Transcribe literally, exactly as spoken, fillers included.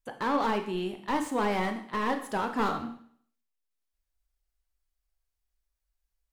L I D S Y N ads dot com.